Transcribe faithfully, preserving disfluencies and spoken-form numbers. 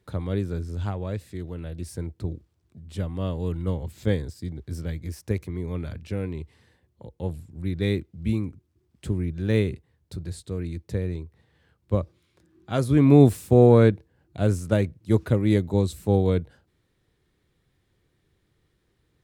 Kamaliza is how I feel when I listen to Jamaa, or no offense. It's like it's taking me on a journey of relate, being to relate to the story you're telling. But as we move forward, as like your career goes forward,